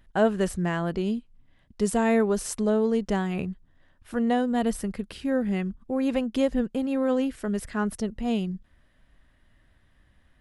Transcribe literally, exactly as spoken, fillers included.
of this malady, Desire was slowly dying, for no medicine could cure him or even give him any relief from his constant pain.